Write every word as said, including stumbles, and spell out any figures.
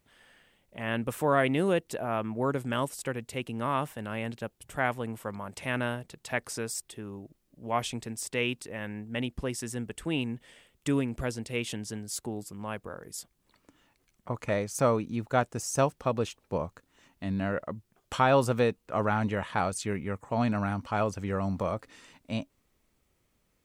And before I knew it, um, word of mouth started taking off, and I ended up traveling from Montana to Texas to Washington State and many places in between, doing presentations in schools and libraries. Okay, so you've got this self-published book, and there are piles of it around your house. You're you're crawling around piles of your own book. And